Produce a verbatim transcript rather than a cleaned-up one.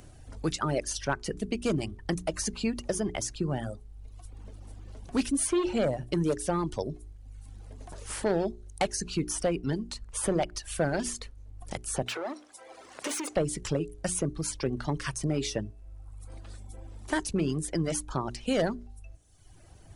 which I extract at the beginning and execute as an S Q L. We can see here in the example, for execute statement, select first, et cetera. This is basically a simple string concatenation. That means in this part here,